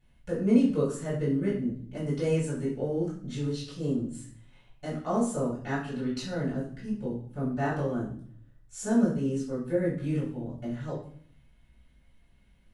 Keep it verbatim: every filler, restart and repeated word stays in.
But many books had been written in the days of the old Jewish kings, and also after the return of people from Babylon. Some of these were very beautiful and helpful.